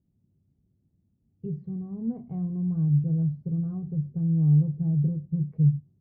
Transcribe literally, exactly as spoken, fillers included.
Il suo nome è un omaggio all'astronauta spagnolo Pedro Duque.